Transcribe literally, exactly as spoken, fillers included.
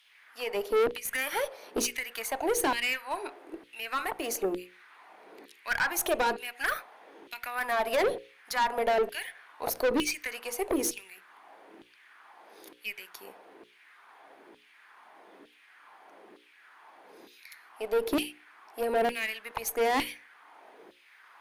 ये देखिए ये पिस गए हैं। इसी तरीके से अपने सारे वो मेवा मैं पीस लूँगी। और अब इसके बाद में अपना पका हुआ नारियल जार में डालकर उसको भी इसी तरीके से पीस लूँगी। ये देखिए ये देखिए ये हमारा नारियल भी पिस गया है।